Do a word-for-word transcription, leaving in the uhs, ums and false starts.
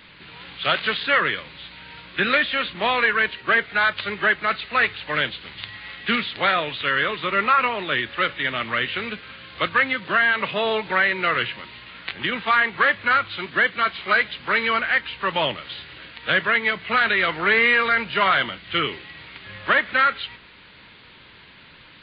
such as cereals. Delicious malty-rich grape nuts and grape nuts flakes, for instance. Two swell cereals that are not only thrifty and unrationed, but bring you grand whole grain nourishment. And you'll find grape nuts and grape nuts flakes bring you an extra bonus. They bring you plenty of real enjoyment, too. Grape nuts...